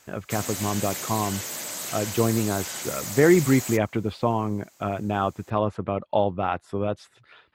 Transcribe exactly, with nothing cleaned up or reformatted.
of Catholic Mom dot com, uh, joining us uh, very briefly after the song uh, now to tell us about all that. So that's